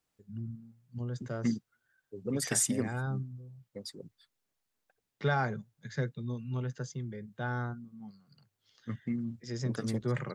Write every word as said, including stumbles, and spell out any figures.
no, no lo estás No me sencillo. exagerando. Claro, exacto, no, no lo estás inventando, no, no, no. Ujú. Ese sentimiento Entonces, es